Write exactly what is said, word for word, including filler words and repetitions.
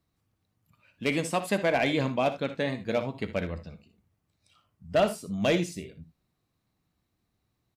लेकिन सबसे पहले आइए हम बात करते हैं ग्रहों के परिवर्तन की। दस मई से